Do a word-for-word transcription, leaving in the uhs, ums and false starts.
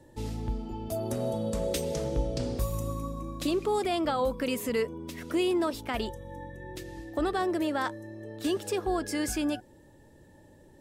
金宝殿がお送りする福音の光。この番組は近畿地方を中心に